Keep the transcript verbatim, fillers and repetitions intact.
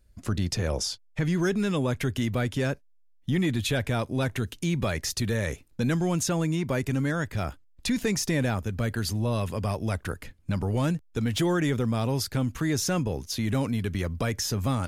for details. Have you ridden an electric e-bike yet? You need to check out Lectric E-Bikes today, the number one selling e-bike in America. Two things stand out that bikers love about Lectric. Number one, the majority of their models come pre-assembled, so you don't need to be a bike savant